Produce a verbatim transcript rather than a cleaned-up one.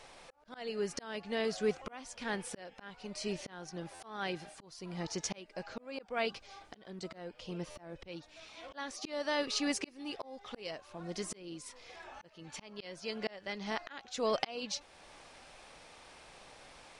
Kylie was diagnosed with breast cancer back in two thousand five, forcing her to take a career break and undergo chemotherapy. Last year, though, she was given the all clear from the disease. Looking ten years younger than her actual age,